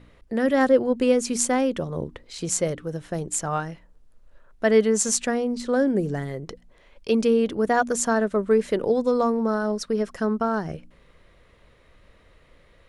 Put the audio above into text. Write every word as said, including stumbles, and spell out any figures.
"No doubt it will be as you say, Donald," she said with a faint sigh. "But it is a strange, lonely land, indeed, without the sight of a roof in all the long miles we have come by."